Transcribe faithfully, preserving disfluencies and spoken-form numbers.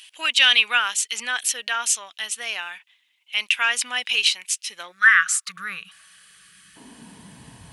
Poor Johnny Ross is not so docile as they are, and tries my patience to the last degree.